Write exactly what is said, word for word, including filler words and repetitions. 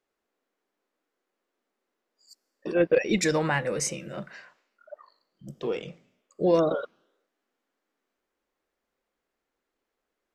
对对对，一直都蛮流行的。对，我